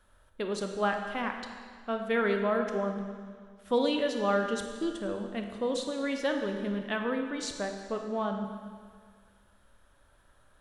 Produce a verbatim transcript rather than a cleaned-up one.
It was a black cat, a very large one, fully as large as Pluto and closely resembling him in every respect but one.